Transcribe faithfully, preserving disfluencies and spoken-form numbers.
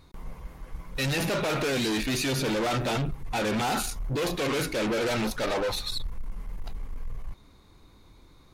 En esta parte del edificio se levantan, además, dos torres que albergan los calabozos.